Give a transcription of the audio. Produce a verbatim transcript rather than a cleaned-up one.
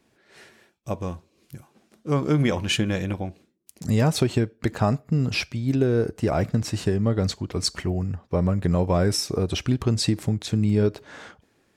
Aber ja, irgendwie auch eine schöne Erinnerung. Ja, solche bekannten Spiele, die eignen sich ja immer ganz gut als Klon, weil man genau weiß, das Spielprinzip funktioniert